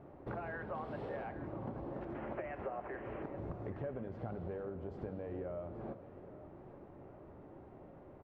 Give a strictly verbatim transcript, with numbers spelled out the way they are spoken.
Tires on the deck. Fans off here. And Kevin is kind of there just in a... Uh,